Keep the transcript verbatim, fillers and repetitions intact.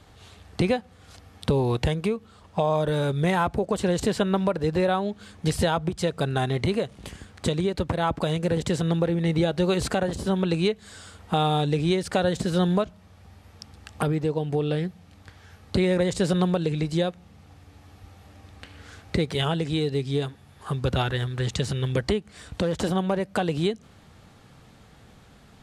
ठीक है, तो थैंक यू। और मैं आपको कुछ रजिस्ट्रेशन नंबर दे दे रहा हूँ जिससे आप भी चेक करना है, ठीक है। चलिए, तो फिर आप कहेंगे रजिस्ट्रेशन नंबर भी नहीं दिया, देखो इसका रजिस्ट्रेशन नंबर लिखिए, लिखिए इसका रजिस्ट्रेशन नंबर, अभी देखो हम बोल रहे हैं, ठीक है। रजिस्ट्रेशन नंबर लिख लीजिए आप, ठीक है, यहाँ लिखिए, देखिए हम बता रहे हैं हम रजिस्ट्रेशन नंबर, ठीक। तो रजिस्ट्रेशन नंबर एक का लिखिए,